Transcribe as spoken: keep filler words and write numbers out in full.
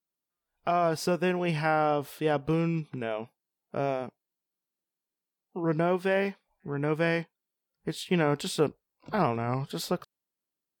Uh, so then we have, yeah, Boone, no. Uh, Renove, Renove. It's, you know, just a, I don't know, just looks